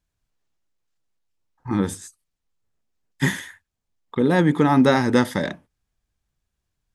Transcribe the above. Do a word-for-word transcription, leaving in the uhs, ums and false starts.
بس كلها بيكون عندها أهدافها يعني.